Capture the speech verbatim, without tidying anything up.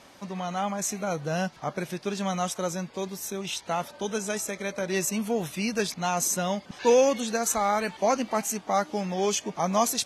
Do Manaus Mais Cidadã, a Prefeitura de Manaus trazendo todo o seu staff, todas as secretarias envolvidas na ação, todos dessa área podem participar conosco. A nossa